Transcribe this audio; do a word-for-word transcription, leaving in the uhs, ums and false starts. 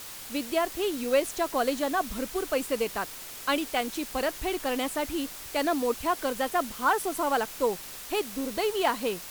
विद्यार्थी यू.एस.च्या कॉलेजांना भरपूर पैसे देतात आणि त्यांची परतफेड करण्यासाठी त्यांना मोठ्या कर्जाचा भार सोसावा लागतो, हे दुर्दैवी आहे.